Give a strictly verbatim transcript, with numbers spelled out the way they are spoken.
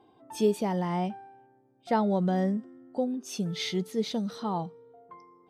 接下来，让我们恭请十字圣号，